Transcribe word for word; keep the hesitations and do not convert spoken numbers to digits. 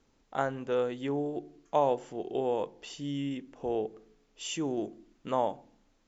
and you of all people should know